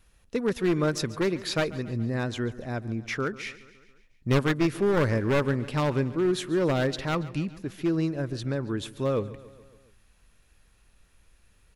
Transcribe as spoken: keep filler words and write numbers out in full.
They were three months of great excitement in Nazareth Avenue Church. Never before had Reverend Calvin Bruce realized how deep the feeling of his members flowed.